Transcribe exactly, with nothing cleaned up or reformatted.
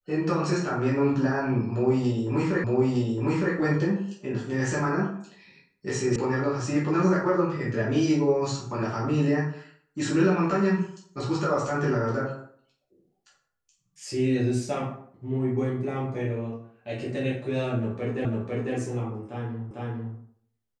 Entonces, también un plan muy muy fre muy muy frecuente en los fines de semana es, eh, ponernos así, ponernos de acuerdo entre amigos, con la familia y subir la montaña. Nos gusta bastante, la verdad. Sí, eso está muy buen plan, pero hay que tener cuidado de no perderse en la montaña.